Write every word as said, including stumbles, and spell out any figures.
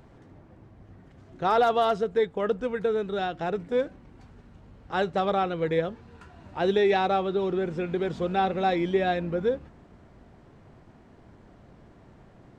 கால அவகாசத்தை கொடுத்து விட்டது என்ற கருத்து அது தவறான விடயம். அதிலே யாராவது ஒருவர் ரெண்டு பேர் சொன்னார்களா இல்லையா என்பது